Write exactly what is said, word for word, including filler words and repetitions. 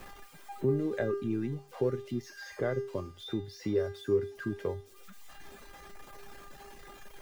Unu el ili portis ŝkarpon sub sia surtuto.